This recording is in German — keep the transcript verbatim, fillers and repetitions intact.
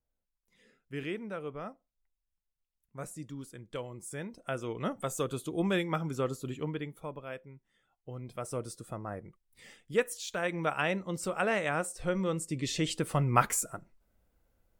Wir reden darüber, was die Do's and Don'ts sind. Also, ne, was solltest du unbedingt machen, wie solltest du dich unbedingt vorbereiten und was solltest du vermeiden. Jetzt steigen wir ein und zuallererst hören wir uns die Geschichte von Max an.